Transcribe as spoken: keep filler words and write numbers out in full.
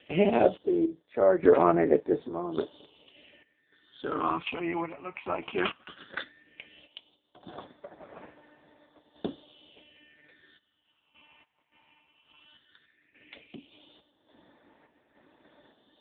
have the charger on it at this moment. So I'll show you what it looks like here.